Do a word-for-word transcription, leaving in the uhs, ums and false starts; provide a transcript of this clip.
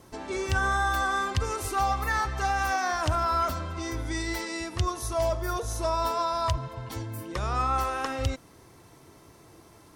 E ando sobre a terra e vivo sob o sol.